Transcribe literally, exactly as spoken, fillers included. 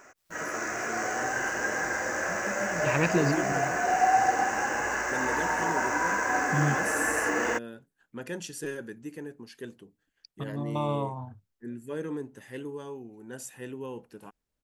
دي حاجات لذيذة يعني. كان نجاح حلو جدا، مم. بس آه، ما كانش ثابت، دي كانت مشكلته يعني. اه. الفايرومنت حلوة وناس حلوة وبتتعرف